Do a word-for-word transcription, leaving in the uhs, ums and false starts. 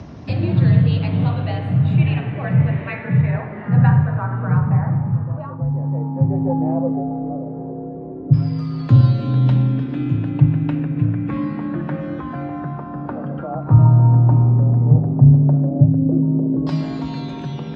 in New Jersey at Club Abyss, shooting, of course, with Micro Shoe, the best photographer out there.